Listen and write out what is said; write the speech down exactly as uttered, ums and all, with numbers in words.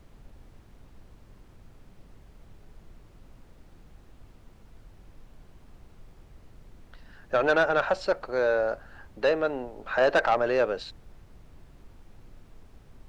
يعني انا انا حاسك آه، دايما حياتك عمليه بس.